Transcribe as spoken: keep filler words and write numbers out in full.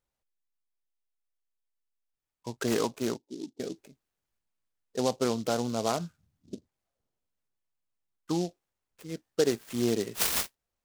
Okey, okey, okey, okey, okey. Te voy a preguntar una, ¿va? ¿Tú qué prefieres?